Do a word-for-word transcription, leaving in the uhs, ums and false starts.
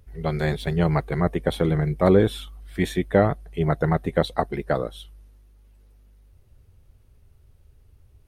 donde enseñó matemáticas elementales, física y matemáticas aplicadas.